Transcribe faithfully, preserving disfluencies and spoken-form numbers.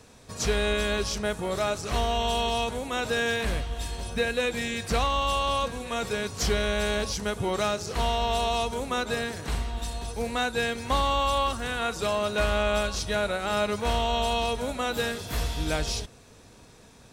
چشم پر از آب اومده، دل بیتاب اومده، چشم پر از آب اومده، اومده ماه ازا، لشگر ارباب اومده لش